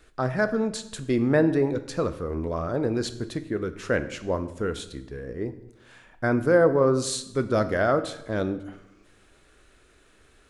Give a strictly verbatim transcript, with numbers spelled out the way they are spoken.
I happened to be mending a telephone line in this particular trench one thirsty day, and there was the dugout and